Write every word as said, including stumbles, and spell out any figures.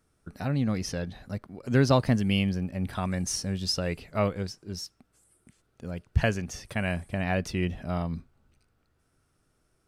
I don't even know what he said. Like, there's all kinds of memes and, and comments. It was just like, oh, it was, it was like peasant kind of kind of attitude. Um,